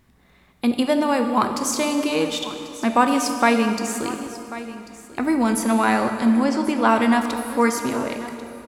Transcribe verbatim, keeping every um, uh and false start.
And even though I want to stay engaged, my body is fighting to sleep. Every once in a while, a noise will be loud enough to force me awake.